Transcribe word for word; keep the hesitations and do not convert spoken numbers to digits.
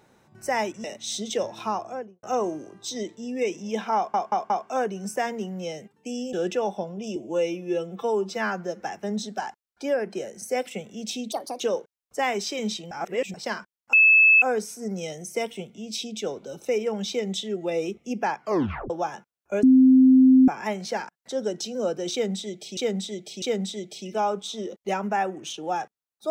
在一月十九号二零二五至一月一号二零三零年，第一折旧红利为原购价的百分之百。第二点 Section 一七九在现行法规下，二四年 Section 一七九的费用限制为一百二十万，而法案下这个金额的限制提限制提限制提高至两百五十万。